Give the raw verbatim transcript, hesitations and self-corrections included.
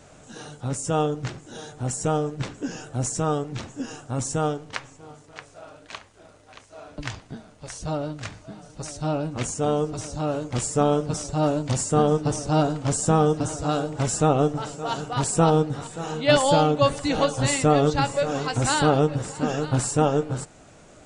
Hassan, Hassan, Hassan, Hassan, Hassan, Hassan, Hassan, Hassan, Hassan, Hassan, Hassan, Hassan, Hassan, Hassan, Hassan. یه عمر گفتی حسین امشب بگو حسن، حسن، حسن.